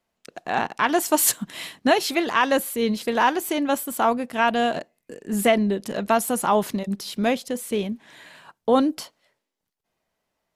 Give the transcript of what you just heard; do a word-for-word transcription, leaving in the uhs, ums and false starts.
äh, alles, was, ne, ich will alles sehen. Ich will alles sehen, was das Auge gerade äh, sendet, äh, was das aufnimmt. Ich möchte es sehen. Und